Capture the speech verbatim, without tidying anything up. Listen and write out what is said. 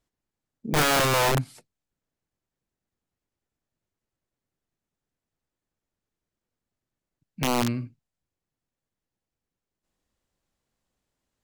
No, mm,